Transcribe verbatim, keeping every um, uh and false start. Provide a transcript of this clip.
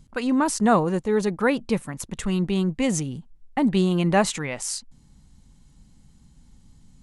But you must know that there is a great difference between being busy and being industrious.